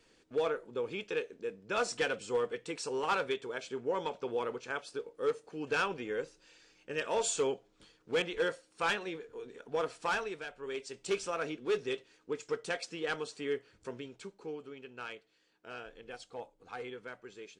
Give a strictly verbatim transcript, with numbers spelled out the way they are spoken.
water, the heat that, it, that does get absorbed, it takes a lot of it to actually warm up the water, which helps the earth cool down the earth. And then also, when the earth finally, water finally evaporates, it takes a lot of heat with it, which protects the atmosphere from being too cold during the night, uh, and that's called high heat evaporization.